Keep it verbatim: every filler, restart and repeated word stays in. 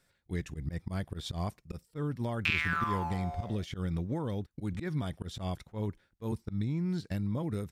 which would make Microsoft the third largest video game publisher in the world, would give Microsoft, quote, both the means and motive